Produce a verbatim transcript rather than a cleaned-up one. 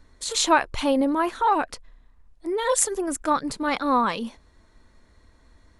It's a sharp pain in my heart, and now something has got into my eye.